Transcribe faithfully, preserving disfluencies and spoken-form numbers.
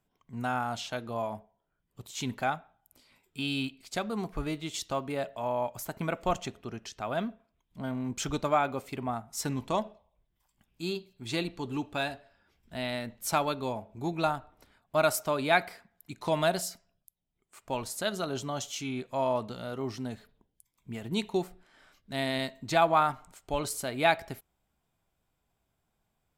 naszego odcinka i chciałbym opowiedzieć Tobie o ostatnim raporcie, który czytałem. Przygotowała go firma Senuto i wzięli pod lupę całego Google'a oraz to, jak e-commerce w Polsce, w zależności od różnych mierników, działa w Polsce, jak te